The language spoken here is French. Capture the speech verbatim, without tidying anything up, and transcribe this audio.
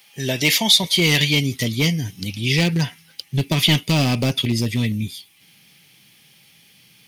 La défense antiaérienne italienne, négligeable, ne parvient pas à abattre les avions ennemis.